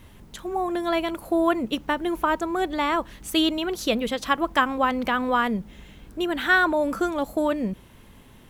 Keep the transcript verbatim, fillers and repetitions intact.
ชั่วโมงนึงอะไรกันคุณอีกแป๊บนึงฟ้าจะมืดแล้วซีนนี้มันเขียนอยู่ชัดๆว่ากลางวันกลางวันนี่มันห้าโมงครึ่งแล้วคุณ